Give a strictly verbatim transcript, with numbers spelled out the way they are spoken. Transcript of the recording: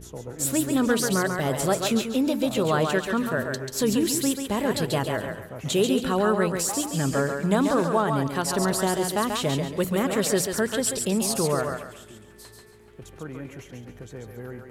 Sleep Number smart beds let you individualize your comfort, so you sleep better together. J D Power ranks Sleep Number number one in customer satisfaction with mattresses purchased in-store. It's pretty interesting because they have very